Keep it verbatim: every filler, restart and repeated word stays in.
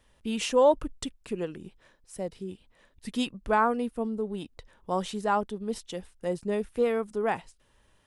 "Be sure particularly," said he, "to keep Brownie from the wheat. While she's out of mischief, there's no fear of the rest."